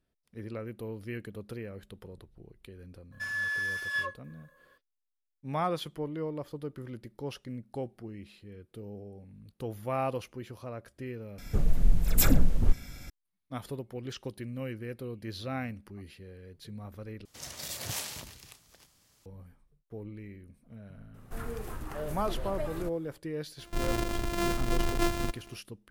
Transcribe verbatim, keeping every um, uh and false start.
Ή δηλαδή το δύο και το τρία, όχι το πρώτο που okay, δεν ήταν μετριότατο ήταν. Μ' άρεσε πολύ όλο αυτό το επιβλητικό σκηνικό που είχε, το, το βάρος που είχε ο χαρακτήρας, αυτό το πολύ σκοτεινό ιδιαίτερο design που είχε, έτσι μαυρίλα. Πολύ... Ε... Μ' άρεσε πάρα πολύ όλη αυτή η αίσθηση που έδωσε και στους